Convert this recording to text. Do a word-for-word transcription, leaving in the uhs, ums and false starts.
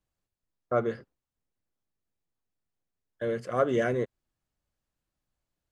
Tabii. Evet abi yani